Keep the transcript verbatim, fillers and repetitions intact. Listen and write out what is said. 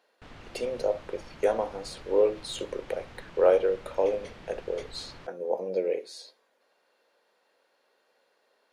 He teamed up with Yamaha's World Superbike rider Colin Edwards and won the race.